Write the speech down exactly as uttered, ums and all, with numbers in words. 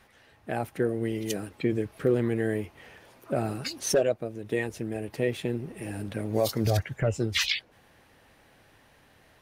after we uh, do the preliminary uh, setup of the dance and meditation. And uh, welcome, Doctor Cousins.